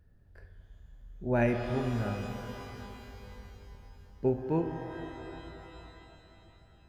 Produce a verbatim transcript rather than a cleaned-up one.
Wae bunga, pupuk,